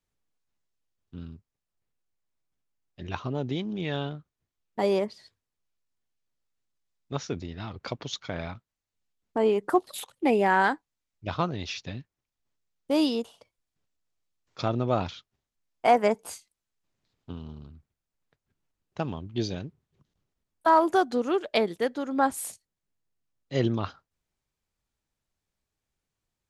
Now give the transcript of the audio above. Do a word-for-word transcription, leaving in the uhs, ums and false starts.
Hmm. E, lahana değil mi ya? Hayır. Nasıl değil abi? Kapuska ya. Hayır. Kapuska ne ya? Lahana işte. Değil. Karnabahar. Evet. Hmm. Tamam, güzel. Dalda durur, elde durmaz. Elma.